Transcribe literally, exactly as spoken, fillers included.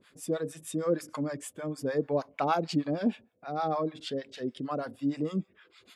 Senhoras e senhores, como é que estamos aí? Boa tarde, né? Ah, olha o chat aí, que maravilha, hein?